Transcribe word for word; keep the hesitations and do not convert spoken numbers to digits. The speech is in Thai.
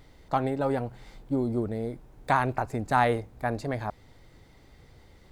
ตอนนี้เรายังอยู่อยู่ในการตัดสินใจกันใช่ไหมครับ